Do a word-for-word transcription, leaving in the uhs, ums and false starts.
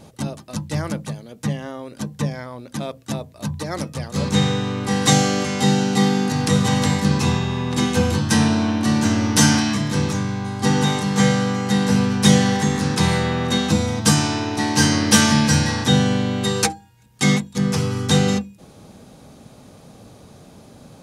up, up, down, up, down, up, down, up, down, up, up, up, down, up, down, up.